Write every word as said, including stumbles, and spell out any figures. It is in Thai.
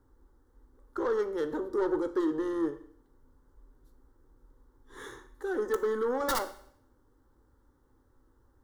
ก็ยังเห็นทำตัวปกติดีใครจะไปรู้ล่ะ